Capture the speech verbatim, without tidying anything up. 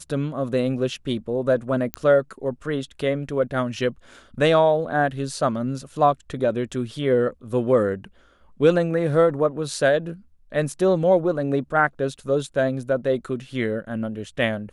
custom of the English people that when a clerk or priest came to a township, they all, at his summons, flocked together to hear the word, willingly heard what was said, and still more willingly practiced those things that they could hear and understand.